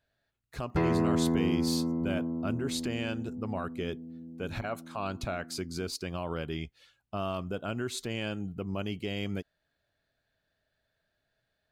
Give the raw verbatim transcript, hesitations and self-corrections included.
companies in our space that understand the market, that have contacts existing already, um, that understand the money game, that